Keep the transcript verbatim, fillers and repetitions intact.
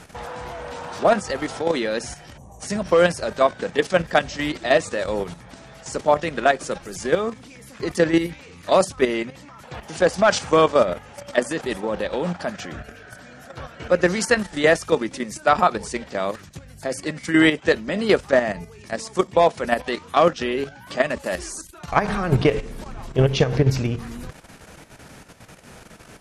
Once every four years, Singaporeans adopt a different country as their own, supporting the likes of Brazil, Italy, or Spain with as much fervour as if it were their own country. But the recent fiasco between StarHub and Singtel has infuriated many a fan, as football fanatic R J can attest. I can't get, you know, Champions League